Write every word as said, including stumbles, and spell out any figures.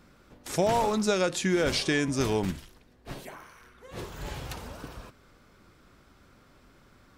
Vor unserer Tür stehen sie rum.